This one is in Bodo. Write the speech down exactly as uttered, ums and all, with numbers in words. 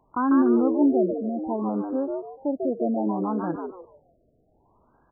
आं नोंनो बुंगोन नाथाय नोंसोर सोरखौ गनायनो नांगोन।